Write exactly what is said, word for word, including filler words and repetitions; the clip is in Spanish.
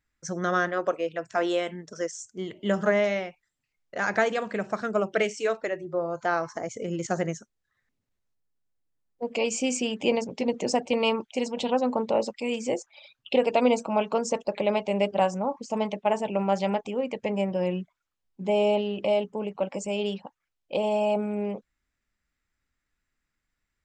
segunda mano porque es lo que está bien, entonces l- los re... Acá diríamos que los fajan con los precios, pero tipo, ta, o sea, es- les hacen eso. Ok, sí, sí, tienes, tiene, o sea, tiene, tienes mucha razón con todo eso que dices. Creo que también es como el concepto que le meten detrás, ¿no? Justamente para hacerlo más llamativo y dependiendo del, del el público al que se dirija. Em,